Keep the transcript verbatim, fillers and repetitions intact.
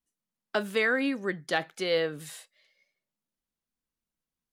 a very reductive